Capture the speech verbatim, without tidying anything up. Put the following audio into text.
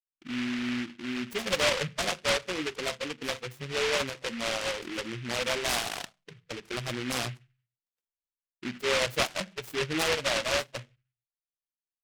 Y, y sí, pero es para poder publicar la película, pues sí es lo bueno, como lo mismo era la, las películas animadas. Y que, o sea, es que sí es una verdadera